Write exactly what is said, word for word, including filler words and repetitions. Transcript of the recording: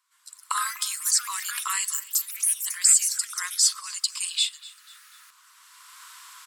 Argue was born in Ireland and received a grammar school education.